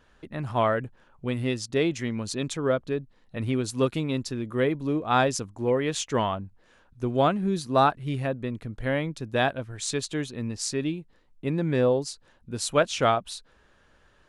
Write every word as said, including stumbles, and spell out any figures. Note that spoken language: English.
and hard when his daydream was interrupted and he was looking into the gray-blue eyes of Gloria Strawn, the one whose lot he had been comparing to that of her sisters in the city, in the mills, the sweatshops,